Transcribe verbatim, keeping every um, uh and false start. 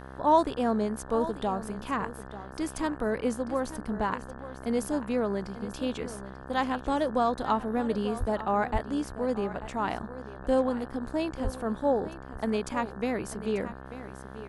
Of all the ailments both of dogs and cats, distemper is the worst to combat, and is so virulent and contagious that I have thought it well to offer remedies that are at least worthy of a trial, though when the complaint has firm hold, and the attack very severe.